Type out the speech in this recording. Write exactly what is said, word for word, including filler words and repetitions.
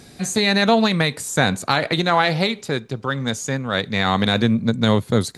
See, and it only makes sense. I, you know, I hate to to bring this in right now. I mean, I didn't know if I was